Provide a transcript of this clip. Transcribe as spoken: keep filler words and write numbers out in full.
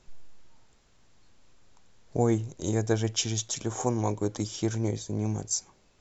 ой я даже через телефон могу этой херней заниматься